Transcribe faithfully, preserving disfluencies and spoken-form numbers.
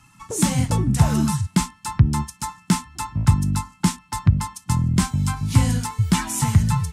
Sit down.